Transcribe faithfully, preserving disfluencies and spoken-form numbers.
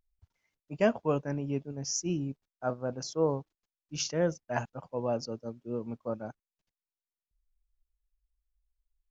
میگن خوردن یه دونه سیب اول صبح بیشتر از قهوه خوابو از آدم دور میکنه.